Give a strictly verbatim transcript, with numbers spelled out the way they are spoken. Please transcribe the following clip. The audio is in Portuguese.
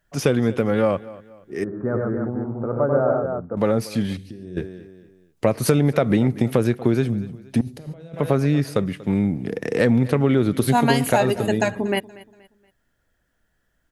se alimenta melhor, eh, tem a ver com trabalhar. Trabalhar no sentido de que pra tu se alimentar bem, tem que fazer coisas, tem que trabalhar pra fazer isso, sabe? Tipo, é é muito trabalhoso. Eu tô sem Sua fogão mãe em casa sabe que você tá também. comendo.